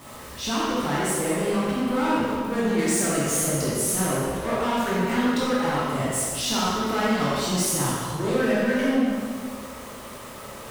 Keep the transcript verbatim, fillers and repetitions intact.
Shopify is there to help you grow. Whether you're selling scented soap or offering outdoor outlets, Shopify helps you sell wherever and